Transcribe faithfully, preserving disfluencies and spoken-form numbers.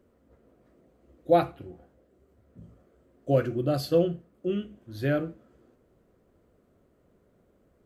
quatro. Código da ação um zero